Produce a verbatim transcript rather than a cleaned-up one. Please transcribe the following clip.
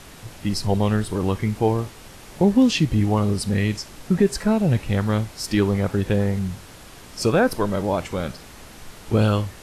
these homeowners were looking for? Or will she be one of those maids who gets caught on a camera stealing everything? So that's where my watch went. Well,